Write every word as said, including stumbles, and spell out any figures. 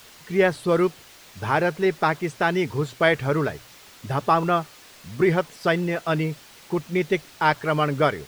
क्रियास्वरूप भारतले पाकिस्तानी घुसपैठहरूलाई धपाउन बृहत् सैन्य अनि कूटनीतिक आक्रमण गर्यो।